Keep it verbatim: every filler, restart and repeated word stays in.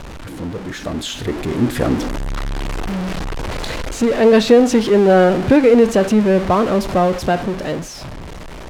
von der Bestandsstrecke entfernt. Sie engagieren sich in der Bürgerinitiative Bahnausbau zwei Punkt eins.